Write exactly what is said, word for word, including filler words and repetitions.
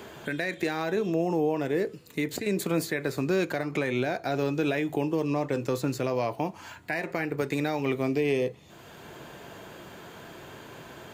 ரெண்டாயிரத்தி ஆறு மூணு ஓனரு. எஃப்சி இன்சூரன்ஸ் ஸ்டேட்டஸ் வந்து கரண்ட்டில் இல்லை. அது வந்து லைவ் கொண்டு வரணும், டென் தௌசண்ட் செலவாகும். டயர் பாயிண்ட் பார்த்தீங்கன்னா உங்களுக்கு வந்து